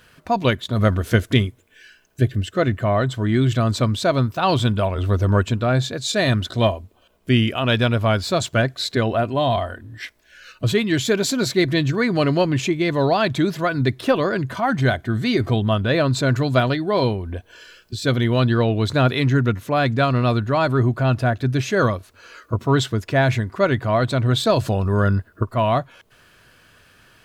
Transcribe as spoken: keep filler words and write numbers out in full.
Publix, November fifteenth. Victims' credit cards were used on some seven thousand dollars worth of merchandise at Sam's Club. The unidentified suspect still at large. A senior citizen escaped injury when a woman she gave a ride to threatened to kill her and carjacked her vehicle Monday on Central Valley Road. The seventy-one-year-old was not injured but flagged down another driver who contacted the sheriff. Her purse with cash and credit cards and her cell phone were in her car.